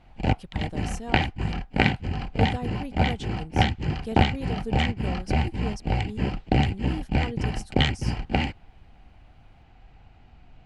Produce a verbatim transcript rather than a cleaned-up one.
Occupy thyself, I beg, with thy Greek regiments, get rid of the Jew girl as quickly as may be, and leave politics to us.